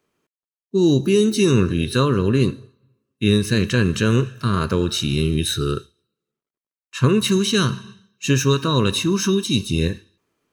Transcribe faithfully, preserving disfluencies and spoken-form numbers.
故边境屡遭蹂躏，边塞战争大都起因于此。成秋夏是说到了秋收季节，